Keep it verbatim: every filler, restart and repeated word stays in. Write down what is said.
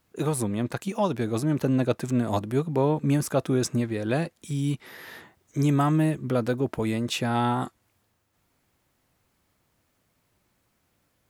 rozumiem taki odbiór, rozumiem ten negatywny odbiór, bo mięska tu jest niewiele i nie mamy bladego pojęcia,